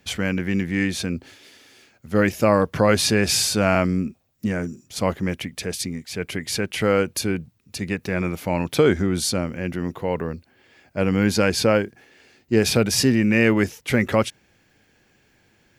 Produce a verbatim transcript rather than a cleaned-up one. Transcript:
This round of interviews and a very thorough process, um, you know, psychometric testing, et cetera, et cetera, to to get down to the final two, who was um, Andrew McQualter and Adam Yze. So, yeah, so to sit in there with Trent Cotchin,